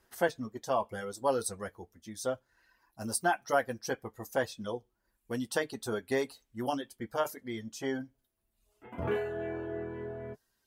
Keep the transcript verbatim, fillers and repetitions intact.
professional guitar player as well as a record producer, and the Snapdragon Tripper Professional, when you take it to a gig, you want it to be perfectly in tune.